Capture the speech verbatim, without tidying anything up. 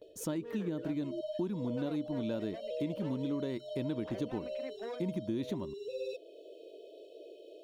Cycle യാത്രികൻ ഒരു മുന്നറിയിപ്പുമില്ലാതെ എനിക്ക് മുന്നിലൂടെ എന്നെ വെട്ടിച്ചപ്പോൾ എനിക്ക് ദേഷ്യം വന്നു.